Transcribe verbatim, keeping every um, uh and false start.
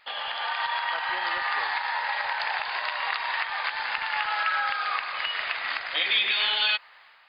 eighty-nine